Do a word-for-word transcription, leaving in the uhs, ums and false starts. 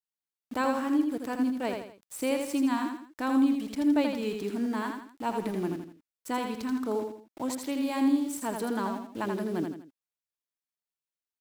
दावहानि फोथारनिफ्राय शेर सिंहआ गावनि बिथोन बायदियै दिहुनना लाबोदोंमोन, जाय बिथांखौ अस्ट्रेलियानि सार्जनआव लांदोंमोन।